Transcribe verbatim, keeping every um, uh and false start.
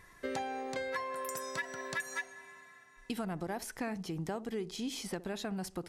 Iwona Borawska, dzień dobry. Dziś zapraszam na spotkanie